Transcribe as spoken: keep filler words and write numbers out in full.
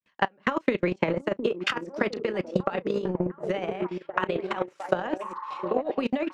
um, health food retailers, so it has credibility by being there and in health first. But what we've noticed